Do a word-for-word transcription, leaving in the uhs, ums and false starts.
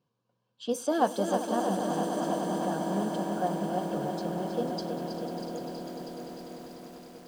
She served as a cabinet minister in the government of Premier Thornton McKinty.